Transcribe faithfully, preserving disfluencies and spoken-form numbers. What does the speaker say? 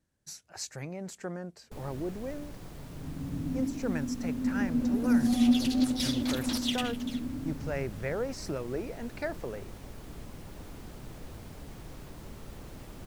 A string instrument or a woodwind? Instruments take time to learn. When you first start, you play very slowly and carefully.